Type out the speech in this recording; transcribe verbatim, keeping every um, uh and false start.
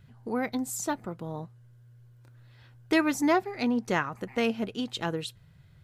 were inseparable. There was never any doubt that they had each other's